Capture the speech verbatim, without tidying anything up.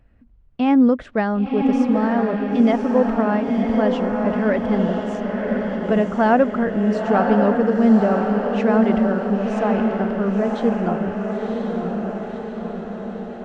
Anne looked round with a smile of ineffable pride and pleasure at her attendants, but a cloud of curtains dropping over the window shrouded her from the sight of her wretched lover.